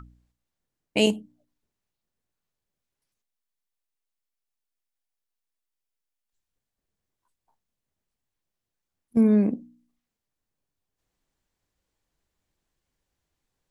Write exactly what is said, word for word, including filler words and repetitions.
ايه. امم.